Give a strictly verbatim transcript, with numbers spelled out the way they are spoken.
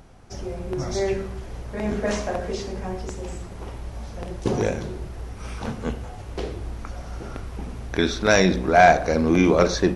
He was very, very impressed by Krishna consciousness. Yeah. Krishna is black and we worship